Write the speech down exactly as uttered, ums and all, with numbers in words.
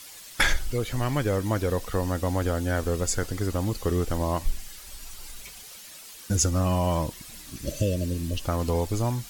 De hogyha már magyar, magyarokról, meg a magyar nyelvről beszéltünk, ezért a múltkor ültem a, ezen a helyen, amit most állandóan dolgozom,